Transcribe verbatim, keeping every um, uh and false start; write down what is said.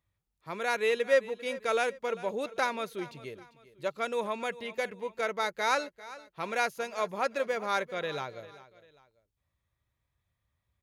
हमरा railway booking clerk पर बहुत तामस उठि गेल जखन ओ हमर टिकट बुक करबा काल हमरा सङ्ग अभद्र व्यवहार करय लागल।